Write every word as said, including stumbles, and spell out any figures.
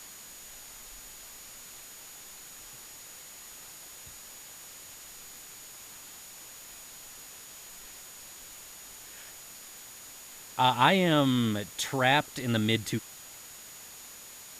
Uh, I am trapped in the mid two.